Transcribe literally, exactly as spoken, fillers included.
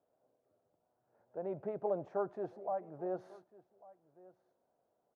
They need people in churches like this